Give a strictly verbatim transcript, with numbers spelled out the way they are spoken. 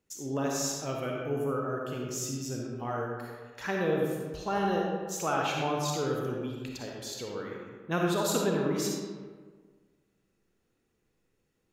less of an overarching season arc, kind of planet slash monster of the week type story. Now there's also been a recent